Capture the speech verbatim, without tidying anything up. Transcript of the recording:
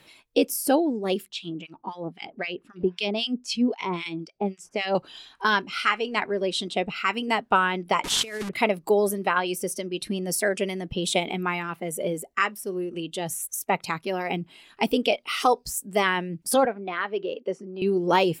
it's so life-changing, all of it, right? From beginning to end. And so um, having that relationship, having that bond, that shared kind of goals and value system between the surgeon and the patient in my office is absolutely just spectacular. And I think it helps them sort of navigate this new life